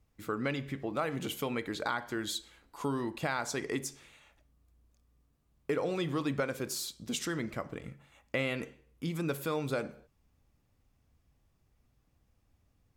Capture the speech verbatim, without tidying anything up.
For many people, not even just filmmakers, actors, crew, cast, like it's, it only really benefits the streaming company. And even the films that